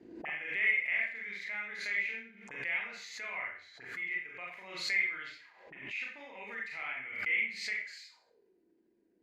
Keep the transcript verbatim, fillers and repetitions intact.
And the day after this conversation, the Dallas Stars defeated the Buffalo Sabres in triple overtime of Game six